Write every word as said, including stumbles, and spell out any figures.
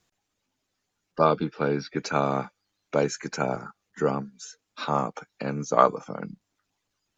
Barbie plays guitar, bass guitar, drums, harp and xylophone.